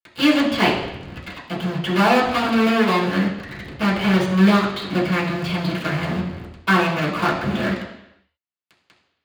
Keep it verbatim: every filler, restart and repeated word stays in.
Give and take. I can dwell upon him no longer. My pen is not the kind intended for him. I am no carpenter.